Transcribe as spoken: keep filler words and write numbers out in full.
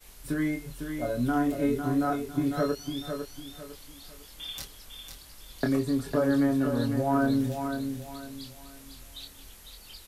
Three, three, uh, nine, eight, do not be covered, be covered, be covered. Amazing Spider-Man number one, one, one.